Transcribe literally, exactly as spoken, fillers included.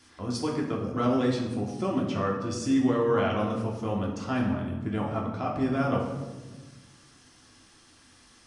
Let's look at the Revelation fulfillment chart to see where we're at on the fulfillment timeline. If you don't have a copy of that, I'll